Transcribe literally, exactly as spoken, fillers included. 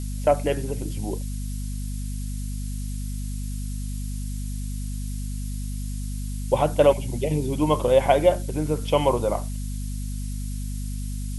ساعات لعب زياده في الاسبوع. وحتى لو مش مجهز هدومك ولا اي حاجه، بتنزل تشمر ودلعك.